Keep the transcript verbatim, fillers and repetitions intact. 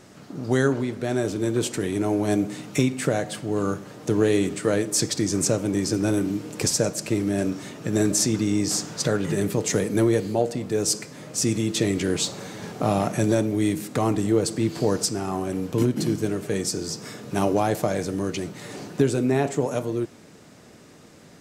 where we've been as an industry, you know, when eight tracks were the rage, right, sixties and seventies, and then cassettes came in, and then C Ds started to infiltrate, and then we had multi-disc C D changers, uh, and then we've gone to U S B ports now, and Bluetooth interfaces, now Wi-Fi is emerging. There's a natural evolution.